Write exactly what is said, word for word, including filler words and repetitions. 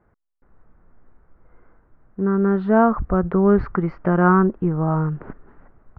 на ножах подольск ресторан иван